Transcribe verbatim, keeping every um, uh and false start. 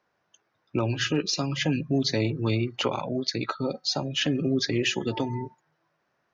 龙氏桑葚乌贼为爪乌贼科桑葚乌贼属的动物。